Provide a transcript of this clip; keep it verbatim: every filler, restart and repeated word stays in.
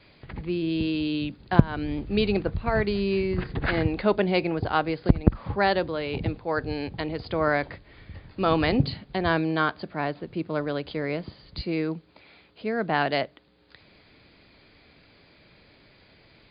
The um, meeting of the parties in Copenhagen was obviously an incredibly important and historic moment, and I'm not surprised that people are really curious to hear about it.